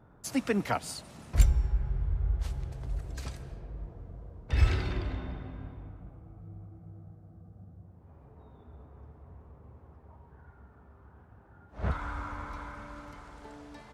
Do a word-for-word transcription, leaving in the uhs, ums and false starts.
Sleeping curse.